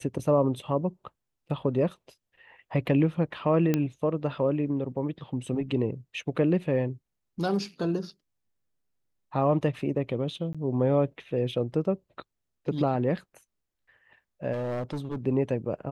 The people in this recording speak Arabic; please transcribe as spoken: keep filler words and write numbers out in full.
ستة سبعة من صحابك، تاخد يخت. هيكلفك حوالي الفرد حوالي من أربعمية ل خمسمية جنيه، مش مكلفة يعني. لا مش مكلف. حوامتك في ايدك يا باشا، ومايوعك في شنطتك، تطلع مم. على اليخت. آه، هتظبط دنيتك بقى.